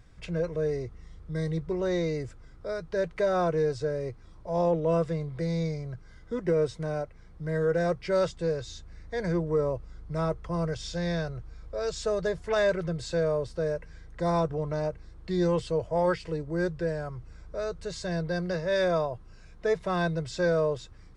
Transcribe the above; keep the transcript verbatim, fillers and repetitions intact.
Unfortunately, many believe uh, that God is a all-loving being who does not merit out justice and who will not punish sin. Uh, so they flatter themselves that God will not deal so harshly with them uh, to send them to hell. They find themselves